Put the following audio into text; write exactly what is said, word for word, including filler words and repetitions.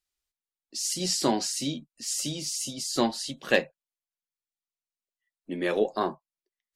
six cent six, six six cents cyprès. Numéro un.